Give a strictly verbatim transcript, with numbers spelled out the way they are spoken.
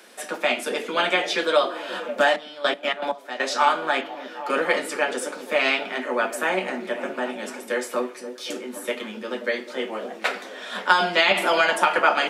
Jessica Fang. So if you want to get your little bunny, like, animal fetish on, like, go to her Instagram, Jessica Fang, and her website, and get them bunny ears, because they're so cute and sickening. They're, like, very Playboy-like. Um, next, I want to talk about my